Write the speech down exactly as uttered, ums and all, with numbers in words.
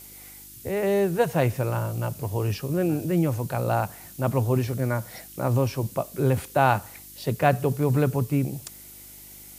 Ε, δεν θα ήθελα να προχωρήσω. Δεν, δεν νιώθω καλά να προχωρήσω και να, να δώσω λεφτά σε κάτι το οποίο βλέπω ότι